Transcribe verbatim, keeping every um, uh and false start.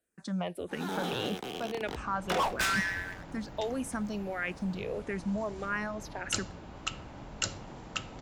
Such a mental thing for me, but in a positive way. There's always something more I can do. There's more miles, faster